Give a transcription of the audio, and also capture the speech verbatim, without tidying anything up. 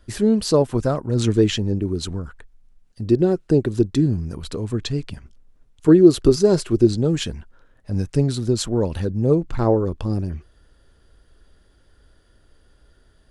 He threw himself without reservation into his work, and did not think of the doom that was to overtake him, for he was possessed with his notion, and the things of this world had no power upon him.